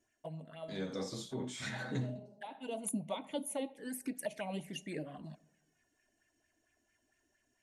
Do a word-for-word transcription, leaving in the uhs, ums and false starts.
Um, Ja, ähm, das ist gut. dafür, dass es ein Backrezept ist, gibt es erstaunlich viel Spielraum.